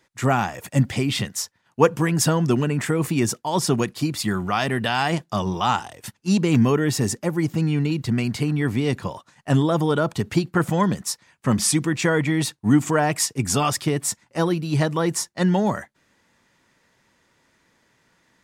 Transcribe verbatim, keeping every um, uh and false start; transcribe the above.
drive, and patience. What brings home the winning trophy is also what keeps your ride or die alive. eBay Motors has everything you need to maintain your vehicle and level it up to peak performance, from superchargers, roof racks, exhaust kits, L E D headlights, and more.